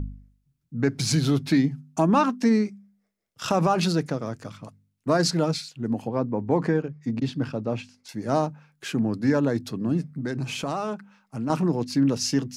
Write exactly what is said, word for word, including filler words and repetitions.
בפזיזותי, אמרתי, חבל שזה קרה ככה. וייסגלס, למחרת בבוקר, הגיש מחדש תביעה, כשהוא מודיע לעיתונות, בין השאר, אנחנו רוצים להסיר